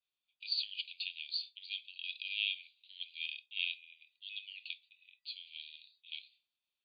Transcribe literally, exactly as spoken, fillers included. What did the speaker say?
the search continues. For example, I, I am currently in on the market to uh, yeah